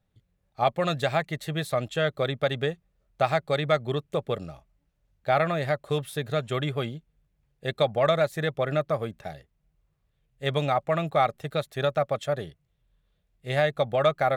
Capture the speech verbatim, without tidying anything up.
ଆପଣ ଯାହା କିଛି ବି ସଞ୍ଚୟ କରିପାରିବେ ତାହା କରିବା ଗୁରୁତ୍ୱପୂର୍ଣ୍ଣ, କାରଣ ଏହା ଖୁବ୍ ଶୀଘ୍ର ଯୋଡ଼ି ହୋଇ ଏକ ବଡ଼ ରାଶିରେ ପରିଣତ ହୋଇଥାଏ, ଏବଂ ଆପଣଙ୍କ ଆର୍ଥିକ ସ୍ଥିରତା ପଛରେ ଏହା ଏକ ବଡ଼ କାରକ ।